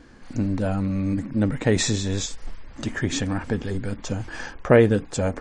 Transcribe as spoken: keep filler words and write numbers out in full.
and um, the number of cases is decreasing rapidly, but uh, pray that uh,